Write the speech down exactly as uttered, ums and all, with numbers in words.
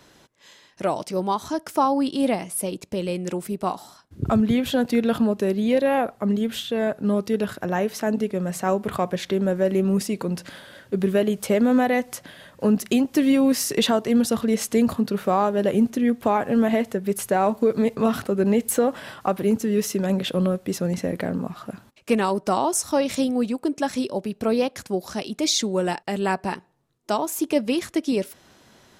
Radio machen gefalle ihr, sagt Belen Rufi-Bach. Am liebsten natürlich moderieren, am liebsten natürlich eine Live-Sendung, wenn man selber bestimmen kann, welche Musik und über welche Themen man redet. Und Interviews ist halt immer so ein bisschen das Ding, kommt darauf an, welchen Interviewpartner man hat, ob jetzt der auch gut mitmacht oder nicht so. Aber Interviews sind manchmal auch noch etwas, was ich sehr gerne mache. Genau das können Kinder und Jugendliche auch bei Projektwochen in den Schulen erleben. Das ist eine wichtige Erfahrung.